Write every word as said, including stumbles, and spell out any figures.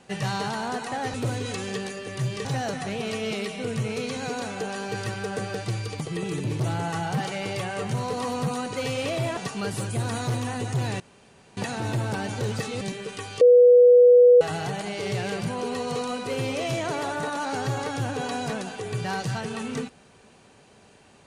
दाता सबे दुनिया दीवारे अमोदे मस्यान करना दुश्वारे अमोदे दाखन